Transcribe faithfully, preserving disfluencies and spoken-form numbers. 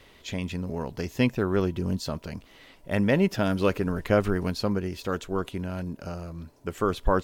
changing the world. They think they're really doing something. And many times, like in recovery, when somebody starts working on um, the first parts